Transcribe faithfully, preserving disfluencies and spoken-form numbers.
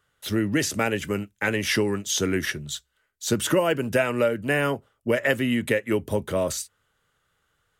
through risk management and insurance solutions. Subscribe and download now wherever you get your podcasts.